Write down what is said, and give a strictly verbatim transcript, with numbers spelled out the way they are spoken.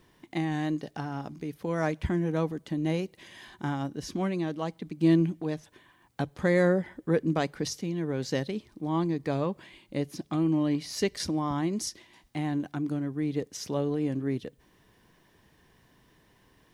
And uh, before I turn it over to Nate, uh, this morning I'd like to begin with a prayer written by Christina Rossetti long ago. It's only six lines, and I'm going to read it slowly and read it.